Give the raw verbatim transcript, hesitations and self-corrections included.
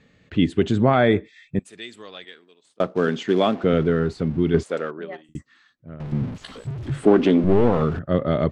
piece, which is why in today's world I get a little stuck where in Sri Lanka there are some Buddhists that are really yes. um, forging war uh,